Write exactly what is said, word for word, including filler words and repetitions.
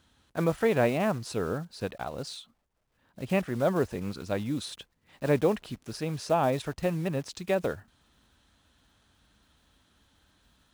"I'm afraid I am, sir," said Alice. "I can't remember things as I used, and I don't keep the same size for ten minutes together."